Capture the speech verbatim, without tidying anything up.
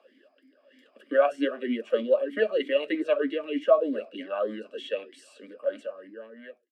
Curiosity's never given you trouble. And I feel like if anything's ever given you trouble, like, you know, you got the ships, or the crazy, you know, you